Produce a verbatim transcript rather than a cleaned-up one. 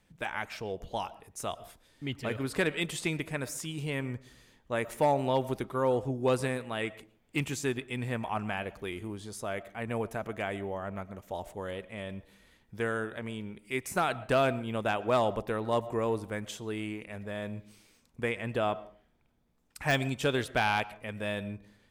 the actual plot itself. Me too. Like, it was kind of interesting to kind of see him like fall in love with a girl who wasn't like interested in him automatically, who was just like, I know what type of guy you are, I'm not going to fall for it. And they're, I mean, it's not done, you know, that well, but their love grows eventually, and then they end up having each other's back, and then